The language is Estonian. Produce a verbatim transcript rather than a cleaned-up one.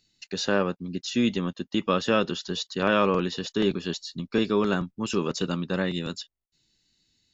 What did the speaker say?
kes ajavad mingit süüdimatut tiba seadustest ja ajaloolisest õigusest ning kõige hullem, usuvad seda, mida räägivad.